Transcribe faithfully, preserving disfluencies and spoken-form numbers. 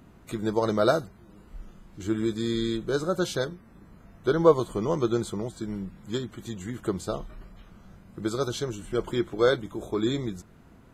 qui venait voir les malades. Je lui ai dit, Bezrat Hashem, donnez-moi votre nom. Elle m'a donné son nom, c'était une vieille petite juive comme ça. Bezrat Hashem, je me suis appris pour elle, Bikur Cholim.